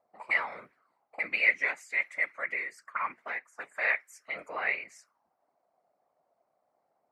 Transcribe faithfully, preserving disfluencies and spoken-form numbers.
Helm can be adjusted to produce complex effects in glaze.